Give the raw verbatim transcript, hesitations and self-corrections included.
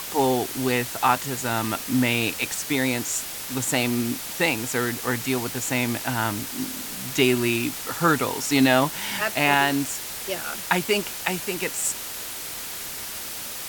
people with autism may experience the same things or, or deal with the same um, daily hurdles, you know? Absolutely. And yeah. I think I think it's